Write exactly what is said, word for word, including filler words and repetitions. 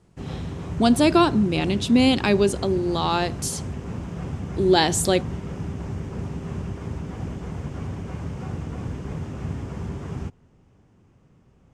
Once I got management, I was a lot less like